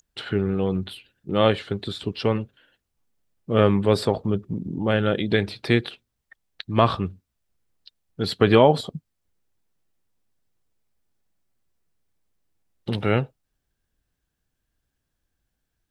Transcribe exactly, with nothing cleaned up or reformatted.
fühlen und ja, ich finde, das tut schon ähm, was auch mit meiner Identität machen. Ist bei dir auch so? Okay.